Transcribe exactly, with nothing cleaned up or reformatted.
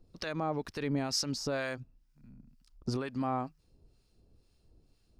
téma, o kterým já jsem se s lidma